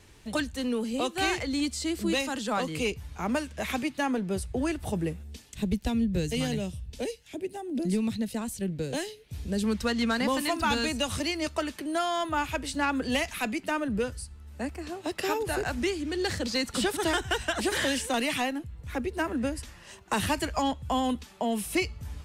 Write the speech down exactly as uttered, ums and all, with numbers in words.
قلت انه هذا اللي يتشاف ويتفرجوا عليه. اوكي عملت حبيت نعمل بوز، وين البروبليم؟ حبيت تعمل بوز اي الوغ اي حبيت نعمل بوز. اليوم احنا في عصر البوز، اي نجم تولي معناها فنانة بوز. فما عباد اخرين يقول لك نو ما حبيتش نعمل، لا حبيت نعمل بوز هكا هو هكا باهي من الاخر جاتكم. شفتها شفت ليش صريحه انا حبيت نعمل بوز، خاطر اون اون اون في